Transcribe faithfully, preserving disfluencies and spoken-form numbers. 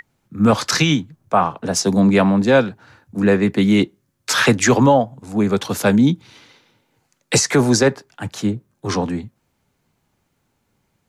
meurtri par la Seconde Guerre mondiale. Vous l'avez payé très durement, vous et votre famille. Est-ce que vous êtes inquiet aujourd'hui ?